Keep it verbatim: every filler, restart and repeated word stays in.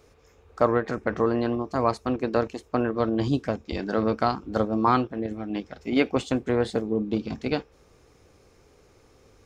Carburettor petrol engine में होता है। वाष्पन की दर किस पर निर्भर नहीं करती है? द्रव्य का द्रव्यमान पर निर्भर नहीं करती। ये question previous year group D का, ठीक है।